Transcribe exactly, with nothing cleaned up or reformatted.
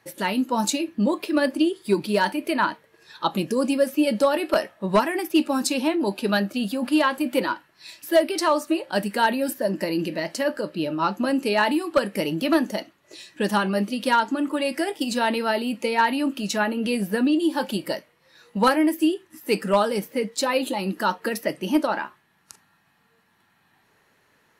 Line पहुंचे मुख्यमंत्री योगी आदित्यनाथ। अपने दो दिवसीय दौरे पर वाराणसी पहुंचे हैं मुख्यमंत्री योगी आदित्यनाथ। सर्किट हाउस में अधिकारियों संग करेंगे बैठक, पीएम आगमन तैयारियों पर करेंगे मंथन। प्रधानमंत्री के आगमन को लेकर की जाने वाली तैयारियों की जानेंगे जमीनी हकीकत। वाराणसी सिकरौल स्थित चाइल्ड लाइन का कर सकते हैं दौरा।